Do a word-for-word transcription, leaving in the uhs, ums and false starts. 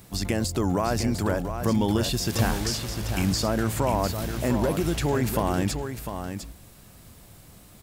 against the rising threat from malicious attacks, insider fraud, and regulatory fines